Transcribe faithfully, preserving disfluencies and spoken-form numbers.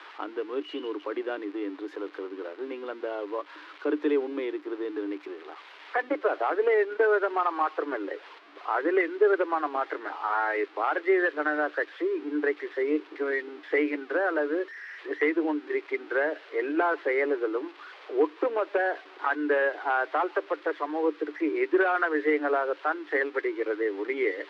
அந்த முயற்சியின் ஒரு படிதான் இது என்று சிலர் கருதுகிறார்கள். நீங்கள் அந்த கருத்திலே உண்மை இருக்கிறது என்று நினைக்கிறீர்களா? கண்டிப்பாக அதுல எந்த விதமான மாற்றமும் இல்லை. அதுல எந்த விதமான மாற்றமே பாரதிய ஜனதா கட்சி இன்றைக்கு செய்கின்ற அல்லது செய்து கொண்டிருக்கின்ற எல்லா செயல்களும் ஒட்டுமொத்த அந்த தாழ்த்தப்பட்ட சமூகத்திற்கு எதிரான விஷயங்களாகத்தான் செயல்படுகிறதே ஒழிய